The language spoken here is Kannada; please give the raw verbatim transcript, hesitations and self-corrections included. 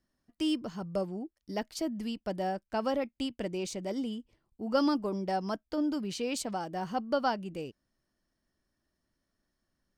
ರತೀಬ್ ಹಬ್ಬವು ಲಕ್ಷದ್ವೀಪದ ಕವರಟ್ಟಿ ಪ್ರದೇಶದಲ್ಲಿ ಉಗಮಗೊಂಡ ಮತ್ತೊಂದು ವಿಶೇಷವಾದ ಹಬ್ಬವಾಗಿದೆ.